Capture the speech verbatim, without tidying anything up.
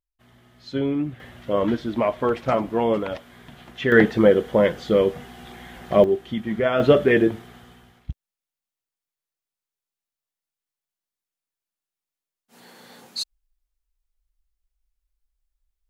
soon. Um, this is my first time growing a cherry tomato plant, so I will keep you guys updated.